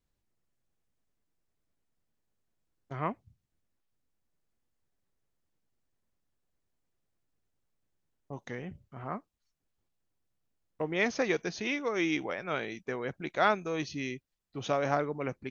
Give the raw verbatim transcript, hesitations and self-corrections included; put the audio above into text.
Ajá. Ok. Ajá. Comienza, yo te sigo y bueno, y te voy explicando y si tú sabes algo me lo explicas.